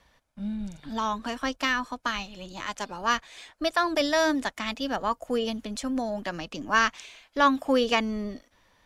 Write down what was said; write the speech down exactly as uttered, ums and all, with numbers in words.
อืมลองค่อยๆก้าวเข้าไปอะไรเงี้ยอาจจะแบบว่าไม่ต้องไปเริ่มจากการที่แบบว่าคุยกันเป็นชั่วโมงแต่หมายถึงว่าลองคุยกัน